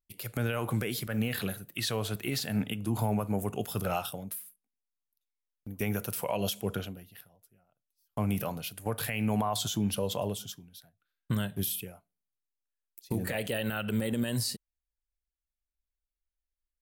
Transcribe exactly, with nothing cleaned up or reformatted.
ik heb me er ook een beetje bij neergelegd. Het is zoals het is en ik doe gewoon wat me wordt opgedragen. Want ik denk dat het voor alle sporters een beetje geldt. Ja, het is gewoon niet anders. Het wordt geen normaal seizoen zoals alle seizoenen zijn. Nee. Dus ja. Hoe kijk jij naar de medemens